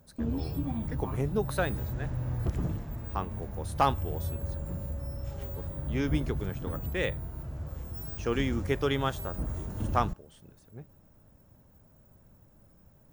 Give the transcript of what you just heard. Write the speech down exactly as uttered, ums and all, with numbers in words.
ですけど、結構めんどくさいんですね。ハンコこうスタンプを押すんですよ。郵便局の人が来て書類受け取りましたっていうスタンプを押すんですよね。